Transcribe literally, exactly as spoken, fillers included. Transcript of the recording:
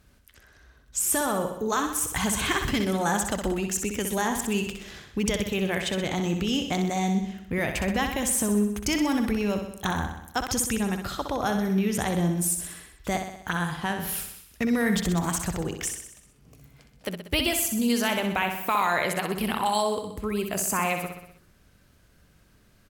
So lots has happened in the last couple weeks, because last week we dedicated our show to N A B, and then we were at Tribeca. So we did want to bring you up, uh, up to speed on a couple other news items that uh, have emerged in the last couple weeks. The biggest news item by far is that we can all breathe a sigh of